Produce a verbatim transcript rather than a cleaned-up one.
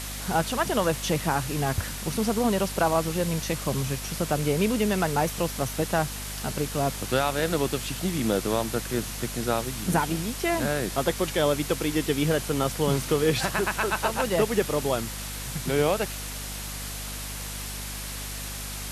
A čo máte nové v Čechách inak? Už som sa dlho nerozprávala so žiadnym Čechom, že čo sa tam deje. My budeme mať majstrovstva sveta napríklad. No to já vím, nebo to všichni víme, to vám taky pěkně závidím. Závidíte? Hej. A tak počkaj, ale vy to prídete vyhrať sem na Slovensko, vieš? To, to, to, to, bude. to bude problém. No jo, tak